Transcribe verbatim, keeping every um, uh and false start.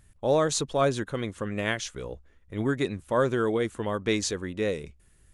All our supplies are coming from Nashville, and we're getting farther away from our base every day.